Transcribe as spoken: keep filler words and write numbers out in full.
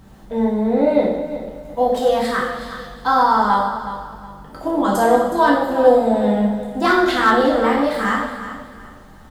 อืมโอเคค่ะเอ่อคุณหมอจะรบกวนคุณลุงย่ำเท้านิดนึงได้ไหมคะ